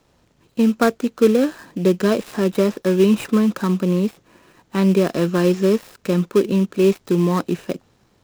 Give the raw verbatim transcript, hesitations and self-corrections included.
In particular, the guide suggests arrangements companies and their advisers can put in place to more effect